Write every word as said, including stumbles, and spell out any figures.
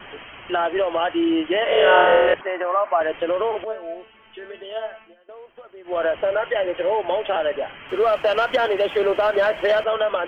လာပြီးတော့မှဒီရဲအင်အားဆယ်ကျော်လောက်ပါတယ်ကျွန်တော်တို့အဖွဲ့ကိုကျွေးမတင်ရညတော့ထွက်ပြီးပေါ်တာဆန္ဒပြနေကျွန်တော်တို့မောင်းချရတယ်ဗျသူတို့ကဆန္ဒပြနေတဲ့ရွှေလူသားများဆရာဆောင်ထဲမှာ